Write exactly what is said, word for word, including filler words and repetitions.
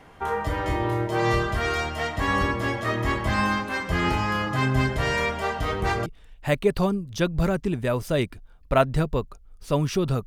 hackathon जगभरातील व्यावसायिक, प्राध्यापक, संशोधक